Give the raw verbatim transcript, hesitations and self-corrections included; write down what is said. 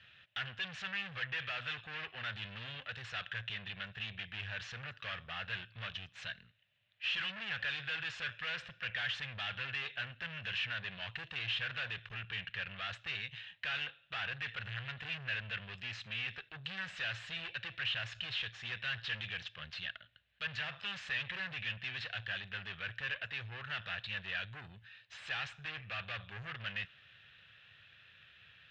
ਅੰਤਿਮ ਸਮੇਂ ਵੱਡੇ ਬਾਦਲ ਕੋਲ ਉਹਨਾਂ ਦੀ ਨੂੰਹ ਅਤੇ ਸਾਬਕਾ ਕੇਂਦਰੀ ਮੰਤਰੀ ਬੀਬੀ ਹਰਸਿਮਰਤ ਕੌਰ ਬਾਦਲ ਮੌਜੂਦ ਸਨ। ਸ਼੍ਰੋਮਣੀ ਅਕਾਲੀ ਦਲ ਦੇ ਸਰਪ੍ਰਸਤ ਪ੍ਰਕਾਸ਼ ਸਿੰਘ ਬਾਦਲ ਦੇ ਅੰਤਿਮ ਦਰਸ਼ਨਾਂ ਦੇ ਮੌਕੇ ਤੇ ਸ਼ਰਧਾ ਦੇ ਫੁੱਲ ਭੇਂਟ ਕਰਨ ਵਾਸਤੇ ਕੱਲ ਭਾਰਤ ਦੇ ਪ੍ਰਧਾਨ ਮੰਤਰੀ ਨਰਿੰਦਰ ਮੋਦੀ ਸਮੇਤ ਉੱਘੀਆਂ ਸਿਆਸੀ ਅਤੇ ਪ੍ਰਸ਼ਾਸਕੀ ਸ਼ਖਸੀਅਤਾਂ ਚੰਡੀਗੜ੍ਹ 'ਚ ਪਹੁੰਚੀਆਂ। ਪੰਜਾਬ ਤੋਂ ਸੈਂਕੜਿਆਂ ਦੀ ਗਿਣਤੀ ਵਿੱਚ ਅਕਾਲੀ ਦਲ ਦੇ ਵਰਕਰ ਅਤੇ ਹੋਰਨਾਂ ਪਾਰਟੀਆਂ ਦੇ ਆਗੂ ਸਿਆਸਤ ਦੇ ਬਾਬਾ ਬੋਹੜ ਮੰਨੇ